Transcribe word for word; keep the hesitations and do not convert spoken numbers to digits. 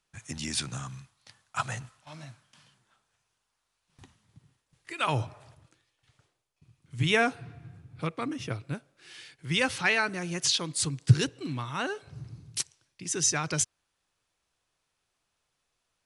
In Jesu Namen. Amen. Amen. Genau. Wir, hört man mich ja, ne? Wir feiern ja jetzt schon zum dritten Mal dieses Jahr das